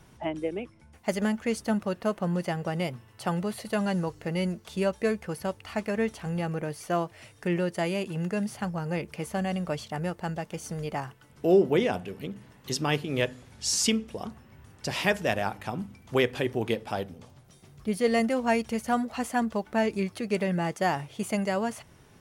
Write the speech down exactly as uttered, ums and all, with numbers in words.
pandemic. 하지만 크리스천 포터 법무장관은 정부 수정안 목표는 기업별 교섭 타결을 장려함으로써 근로자의 임금 상황을 개선하는 것이라며 반박했습니다. All we are doing is making it simpler to have that outcome where people get paid more. 뉴질랜드 화이트섬 화산 폭발 일주기를 맞아 희생자와